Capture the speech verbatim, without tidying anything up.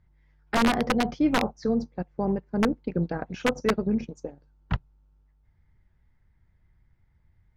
Eine alternative Auktionsplattform mit vernünftigem Datenschutz wäre wünschenswert.